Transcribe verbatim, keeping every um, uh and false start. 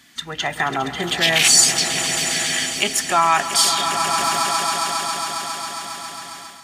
which I found on Pinterest. It's got